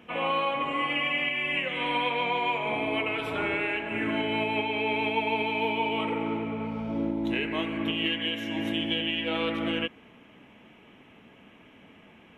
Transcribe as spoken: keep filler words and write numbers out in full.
Mantiene su fidelidad.